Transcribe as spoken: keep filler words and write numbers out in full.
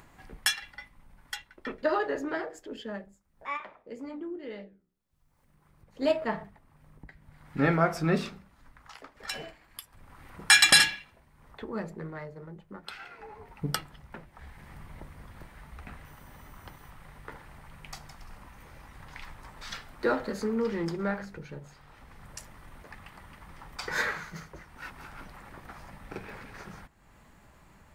Doch, das magst du, Schatz. Das ist eine Nudel. Ist lecker. Nee, magst du nicht? Du hast eine Meise manchmal. Doch, das sind Nudeln, die magst du, Schatz.